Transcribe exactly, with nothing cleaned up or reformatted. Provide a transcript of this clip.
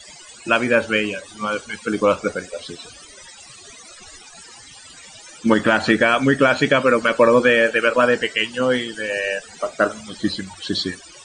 La vida es bella, es una de mis películas preferidas, sí, sí. Muy clásica, muy clásica, pero me acuerdo de, de verla de pequeño y de impactarme muchísimo, sí, sí.